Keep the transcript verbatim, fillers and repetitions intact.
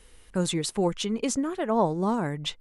Hosier's fortune is not at all large.